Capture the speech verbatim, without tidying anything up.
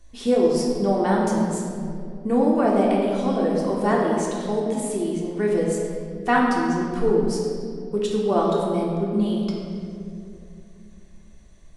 hills nor mountains, nor were there any hollows or valleys to hold the seas and rivers, fountains and pools, which the world of men would need.